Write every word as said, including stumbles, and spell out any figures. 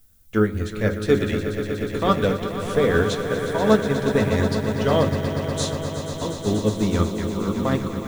During his captivity, the conduct of affairs had fallen into the hands of John, uncle of the young Emperor Michael.